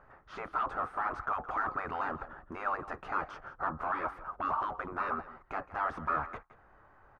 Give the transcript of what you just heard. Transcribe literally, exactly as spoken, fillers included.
She felt her friends go partly limp, kneeling to catch her breath while helping them get theirs back.